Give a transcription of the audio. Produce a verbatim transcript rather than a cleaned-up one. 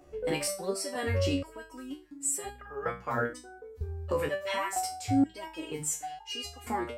An explosive energy quickly set her apart. Over the past two decades, she's performed